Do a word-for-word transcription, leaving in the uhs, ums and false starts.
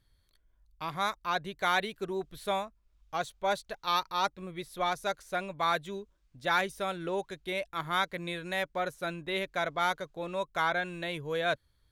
अहाँ आधिकारिक रूपसँ, स्पष्ट आ आत्मविश्वासक सङ्ग बाजू जाहिसँ लोककेँ अहाँक निर्णय पर संदेह करबाक कोनो कारण नहि होयत।